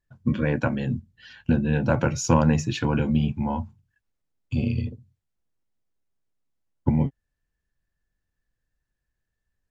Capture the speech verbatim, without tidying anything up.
Re también lo entendió otra persona y se llevó lo mismo. Eh, como